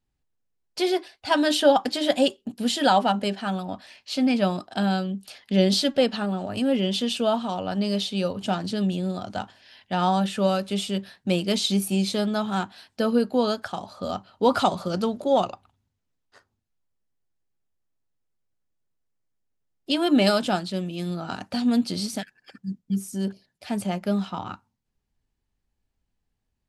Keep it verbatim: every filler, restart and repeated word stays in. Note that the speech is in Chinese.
就是他们说，就是哎，不是老板背叛了我，是那种嗯，人事背叛了我，因为人事说好了那个是有转正名额的，然后说就是每个实习生的话都会过个考核，我考核都过了，因为没有转正名额啊，他们只是想让公司看起来更好啊。